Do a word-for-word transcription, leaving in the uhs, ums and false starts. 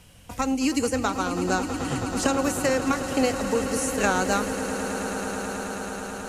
Io dico sempre la Panda, c'hanno queste macchine a bordo strada